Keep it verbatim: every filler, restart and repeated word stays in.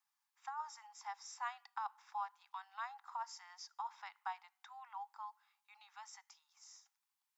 Thousands have signed up for the online courses offered by the two local universities.